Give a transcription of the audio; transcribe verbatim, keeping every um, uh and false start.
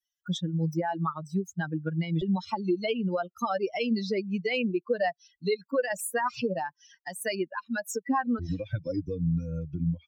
نناقش المونديال مع ضيوفنا بالبرنامج المحللين والقارئين الجيدين لكرة للكرة الساحرة السيد أحمد سكارنو. نرحب أيضا بالمحتوى